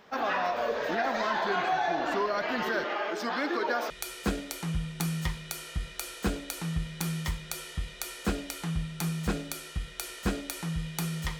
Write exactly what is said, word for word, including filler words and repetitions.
We have one trained people, so I think that we should bring to just.